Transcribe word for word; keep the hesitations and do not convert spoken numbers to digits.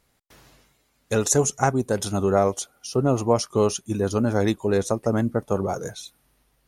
Els seus hàbitats naturals són els boscos i les zones agrícoles altament pertorbades.